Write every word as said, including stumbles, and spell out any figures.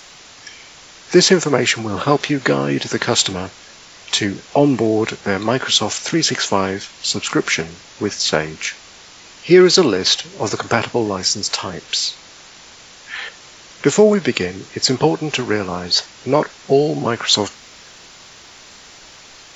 This information will help you guide the customer to onboard their Microsoft three sixty-five subscription with Sage. Here is a list of the compatible license types. Before we begin, it's important to realize not all Microsoft